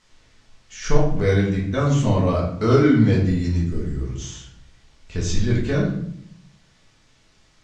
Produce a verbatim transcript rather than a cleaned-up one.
şok verildikten sonra ölmediğini görüyoruz. Kesilirken